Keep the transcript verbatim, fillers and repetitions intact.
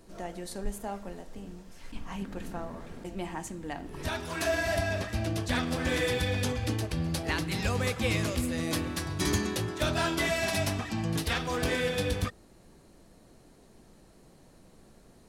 Yo solo he estado con latinos. Ay, por favor, me dejas en blanco. Chaculé, chaculé, latino me quiero ser. Yo también, chaculé.